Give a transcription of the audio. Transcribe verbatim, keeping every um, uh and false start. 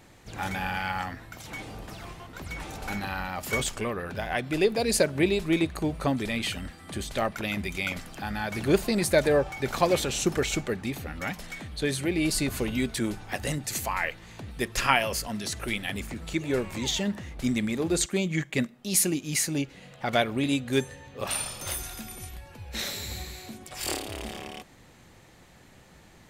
and a, and a Frostcrawler. I believe that is a really, really cool combination to start playing the game. And uh, the good thing is that are, the colors are super, super different, right? So it's really easy for you to identify the tiles on the screen. And if you keep your vision in the middle of the screen, you can easily, easily have a really good... Ugh.